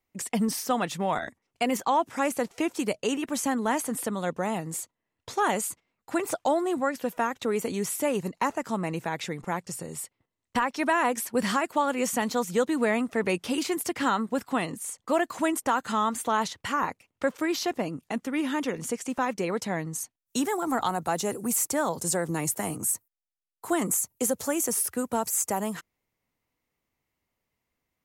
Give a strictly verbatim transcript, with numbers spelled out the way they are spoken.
and so much more. And is all priced at fifty to eighty percent less than similar brands. Plus, Quince only works with factories that use safe and ethical manufacturing practices. Pack your bags with high-quality essentials you'll be wearing for vacations to come with Quince. Go to quince.com slash pack for free shipping and three sixty-five day returns. Even when we're on a budget, we still deserve nice things. Quince is a place to scoop up stunning